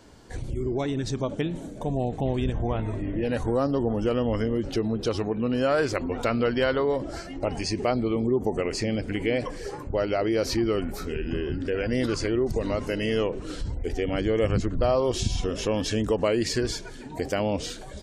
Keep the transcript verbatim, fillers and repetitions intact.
¿Y Uruguay en ese papel cómo, cómo viene jugando? Y viene jugando, como ya lo hemos dicho en muchas oportunidades, apostando al diálogo, participando de un grupo que recién expliqué cuál había sido el, el, el devenir de ese grupo. No ha tenido este, mayores resultados, son cinco países que estamos